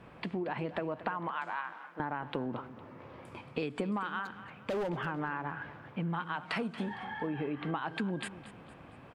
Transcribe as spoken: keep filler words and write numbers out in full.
Tepura hia taua tamara naratura. E te maa taua mahanara, e maa taiti o i hoi te maa tumutu.